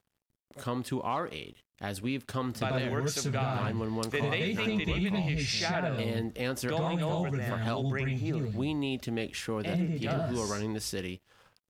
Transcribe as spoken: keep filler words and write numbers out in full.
come to our aid as we've come to by the works of God. nine one one call. They think that even His shadow and answer going over them for help, bring healing. We need to make sure that the people who are running the city